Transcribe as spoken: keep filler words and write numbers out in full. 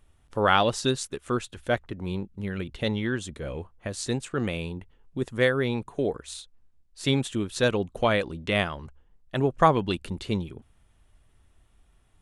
Paralysis that first affected me nearly ten years ago has since remained, with varying course, seems to have settled quietly down, and will probably continue.